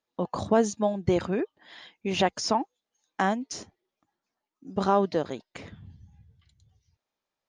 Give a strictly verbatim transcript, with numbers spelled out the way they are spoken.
au croisement des rues Jackson and Broderick.